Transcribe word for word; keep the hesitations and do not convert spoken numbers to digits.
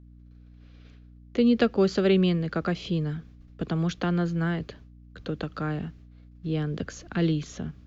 Ты не такой современный, как Афина, потому что она знает, кто такая Яндекс Алиса.